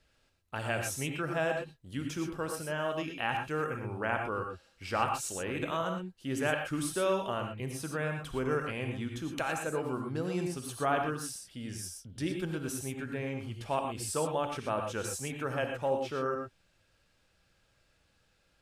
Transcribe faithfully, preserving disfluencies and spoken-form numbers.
I have sneakerhead, YouTube personality, actor, and rapper Jacques Slade on. He is at Cousteau on Instagram, Twitter, and YouTube. Guy's got over a million subscribers. He's deep into the sneaker game. He taught me so much about just sneakerhead culture.